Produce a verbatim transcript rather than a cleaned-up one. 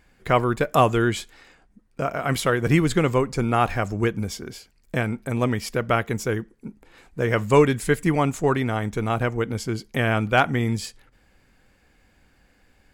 cover to others. Uh, I'm sorry, that he was going to vote to not have witnesses. And and let me step back and say they have voted fifty-one forty-nine to not have witnesses, and that means